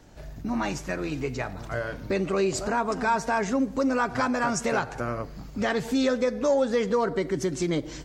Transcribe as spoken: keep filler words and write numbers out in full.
Nu mai stărui degeaba. A... Pentru o ispravă ca asta ajung până la camera înstelată. Da. Dar fi el de douăzeci de ori pe cât se ține